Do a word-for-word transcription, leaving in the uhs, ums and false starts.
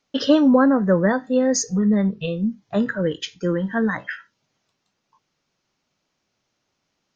became one of the wealthiest women in Anchorage during her life.